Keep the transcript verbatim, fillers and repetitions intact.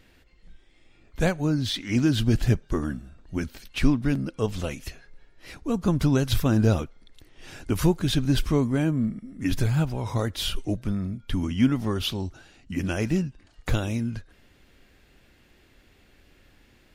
That was Elizabeth Hepburn with Children of Light. Welcome to Let's Find Out. The focus of this program is to have our hearts open to a universal, united, kind,